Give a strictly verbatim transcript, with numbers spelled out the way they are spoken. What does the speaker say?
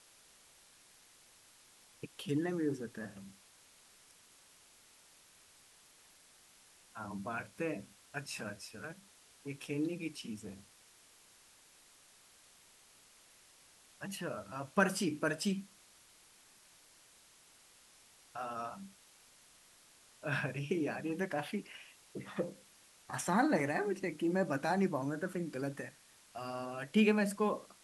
खेलने में यूज होता है। हाँ बांटते हैं। अच्छा अच्छा, ये खेलने की चीज है। अच्छा अ, पर्ची पर्ची। अ, अरे यार ये तो काफी आसान लग रहा है मुझे कि मैं बता नहीं पाऊंगा तो फिर गलत है। अ, ठीक है मैं इसको